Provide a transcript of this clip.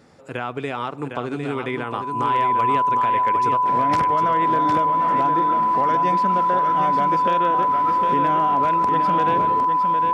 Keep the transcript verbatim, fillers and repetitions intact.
രാവിലെ ആറിനും പതിനൊന്നിനും ഇടയിലാണ് നായ വഴിയാത്രക്കാരെ കടിച്ചത്. പോകുന്ന വഴിയിലെല്ലാം ഗാന്ധി കോളേജ് ജംഗ്ഷൻ തൊട്ട് ഗാന്ധി സ്ക്വയർ വരെ, പിന്നെ അവൻ ജംഗ്ഷൻ വരെ ജംഗ്ഷൻ വരെ